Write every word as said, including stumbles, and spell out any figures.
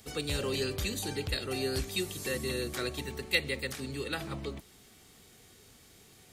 punya royal queue. So dekat royal queue kita ada, kalau kita tekan dia akan tunjuklah apa